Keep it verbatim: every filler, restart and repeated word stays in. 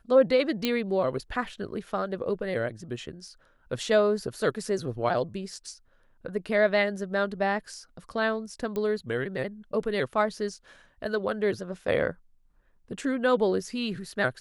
Lord David Dirry Moir was passionately fond of open-air exhibitions, of shows, of circuses with wild beasts, of the caravans of mountebanks, of clowns, tumblers, merry men, open-air farces, and the wonders of a fair. The true noble is he who smacks